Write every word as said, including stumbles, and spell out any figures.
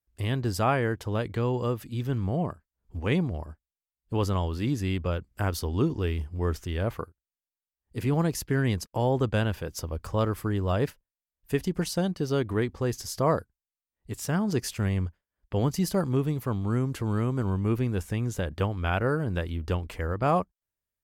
and desire to let go of even more, way more. It wasn't always easy, but absolutely worth the effort. If you want to experience all the benefits of a clutter-free life, fifty percent is a great place to start. It sounds extreme, but once you start moving from room to room and removing the things that don't matter and that you don't care about,